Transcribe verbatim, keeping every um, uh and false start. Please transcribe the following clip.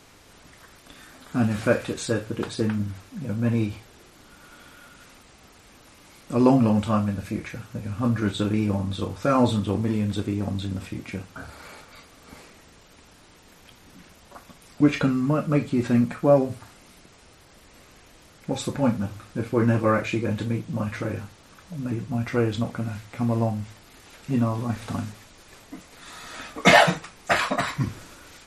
And in fact it's said that it's in, you know, many, a long, long time in the future, you know, hundreds of eons or thousands or millions of eons in the future. Which can might make you think, well, what's the point then, if we're never actually going to meet Maitreya? Maitreya is not going to come along in our lifetime.